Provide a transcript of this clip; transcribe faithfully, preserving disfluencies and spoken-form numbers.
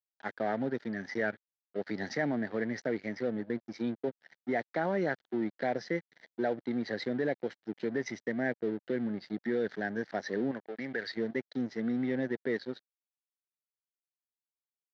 acabamos de financiar o financiamos mejor en esta vigencia dos mil veinticinco y acaba de adjudicarse la optimización de la construcción del sistema de acueducto del municipio de Flandes fase uno con una inversión de quince mil millones de pesos